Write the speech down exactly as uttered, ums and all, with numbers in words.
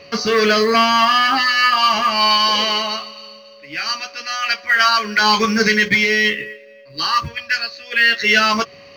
റസൂലല്ലാഹ് ഖിയാമത്ത് നാൾ എപ്പോഴാ ഉണ്ടാകുന്നത് നബിയേ? അല്ലാഹുവിന്റെ റസൂലേ ഖിയാമത്ത്